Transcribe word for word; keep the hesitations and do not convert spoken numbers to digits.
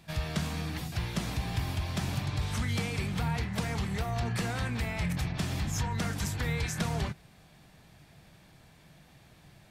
Creating light where we all connect. From Earth to space, no one